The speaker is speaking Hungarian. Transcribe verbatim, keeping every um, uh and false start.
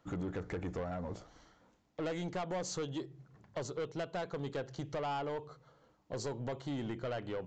működőket kell kitalálnod? Leginkább az, hogy az ötletek, amiket kitalálok, azokba kiillik a legjobb.